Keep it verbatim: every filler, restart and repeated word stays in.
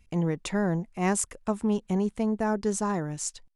In return, ask of me anything thou desirest,